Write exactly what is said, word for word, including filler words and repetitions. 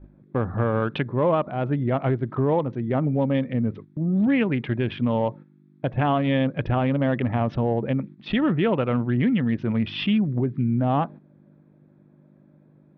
for her to grow up as a young, as a girl and as a young woman in this really traditional Italian, Italian-American household. And she revealed that on a reunion recently, she was not